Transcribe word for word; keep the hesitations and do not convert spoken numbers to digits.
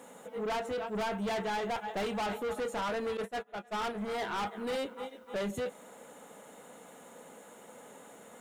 पूरा से पूरा दिया जाएगा। कई वर्षों से सारे निवेशक परेशान हैं, आपने पैसे